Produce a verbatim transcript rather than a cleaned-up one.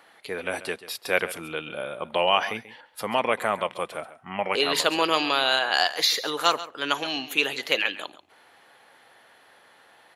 كذا لهجة تعرف الضواحي، فمرة كان ضبطتها مرة اللي يسمونهم الغرب لأنهم في لهجتين عندهم.